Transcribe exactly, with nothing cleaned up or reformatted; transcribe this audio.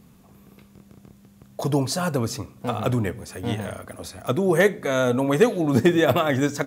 खुदोंग चादबसिंग अदुने बसागी कनो से अदु हेक नोंमै थे उलुदे दि आंग